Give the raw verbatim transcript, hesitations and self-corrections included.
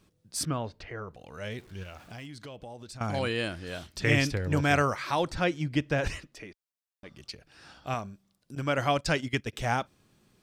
smells terrible, right? Yeah. I use Gulp all the time. Oh yeah, yeah. Tastes and terrible. No matter how tight you get that taste, I get you. Um, no matter how tight you get the cap,